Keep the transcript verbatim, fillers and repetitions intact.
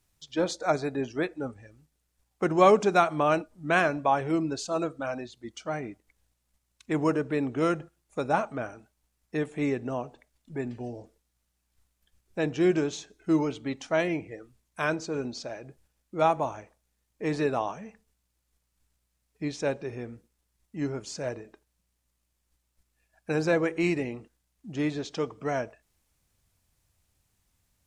just as it is written of him. But woe to that man, man by whom the Son of Man is betrayed. It would have been good for that man if he had not been born." Then Judas, who was betraying him, answered and said, "Rabbi, is it I?" He said to him, "You have said it." And as they were eating, Jesus took bread,